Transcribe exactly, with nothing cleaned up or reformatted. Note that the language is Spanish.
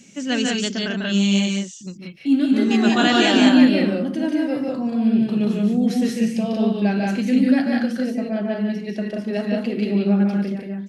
Es la bicicleta para mí es y no te mi mejor aliada. No te da miedo con, con los buses y todo, en plan, es que yo nunca, nunca estoy capaz de andar en bicicleta en esta ciudad porque digo, me van a atropellar.